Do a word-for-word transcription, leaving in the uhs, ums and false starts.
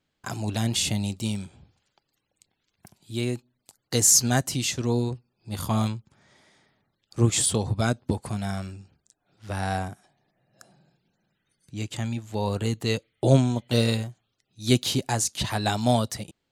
معمولاً شنیدیم. یه قسمتیش رو میخوام روش صحبت بکنم و یه کمی وارد عمق یکی از کلمات